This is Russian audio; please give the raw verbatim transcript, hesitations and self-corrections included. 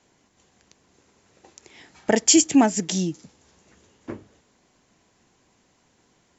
прочисть мозги